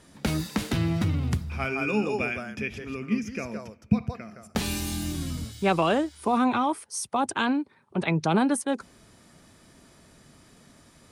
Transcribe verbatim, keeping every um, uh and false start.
Hallo beim Technologie-Scout Podcast. Jawohl, Vorhang auf, Spot an und ein donnerndes Willkommen.